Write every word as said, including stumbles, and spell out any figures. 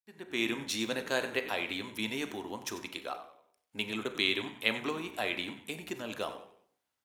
ന്റെ പേരും ജീവനക്കാരന്റെ ഐഡിയും വിനയപൂർവ്വം ചോദിക്കുക. നിങ്ങളുടെ പേരും എംപ്ലോയി ഐഡിയും എനിക്ക് നൽകാമോ?